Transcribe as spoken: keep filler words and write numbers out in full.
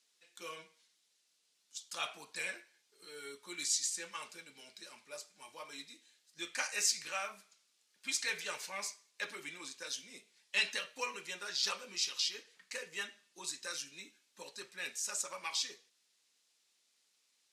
comme strapotin euh, que le système est en train de monter en place pour m'avoir. Mais je dis, le cas est si grave, puisqu'elle vit en France, elle peut venir aux États-Unis. Interpol ne viendra jamais me chercher, qu'elle vienne aux États-Unis porter plainte. Ça, ça va marcher.